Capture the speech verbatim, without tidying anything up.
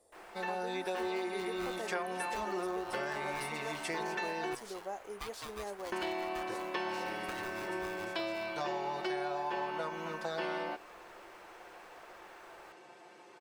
Et Virginia Wade.